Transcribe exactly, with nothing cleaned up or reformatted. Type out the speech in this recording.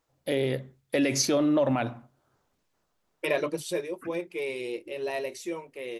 Eh, elección normal. Mira, lo que sucedió fue que en la elección que